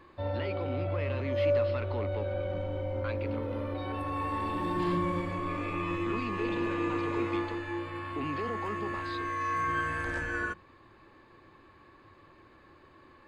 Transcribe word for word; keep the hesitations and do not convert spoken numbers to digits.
Lei comunque era riuscita a far colpo, anche troppo. Lui invece era rimasto colpito, un vero colpo basso.